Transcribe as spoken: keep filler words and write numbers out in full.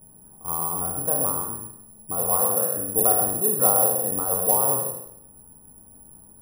Um, now keep that in mind. My y direction, go back in the div drive, and my y